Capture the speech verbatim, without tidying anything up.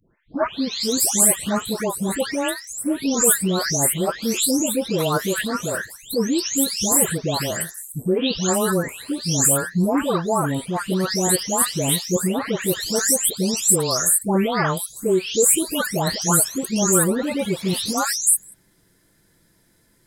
What each week when it practical temperature, Fruitlanders not like what each individualize your template, so you keep better together. Brady Power ranks Fruitlander number one in customer satisfaction with mattresses purchased in store. And now, save fifty percent on a Fruitlander limited edition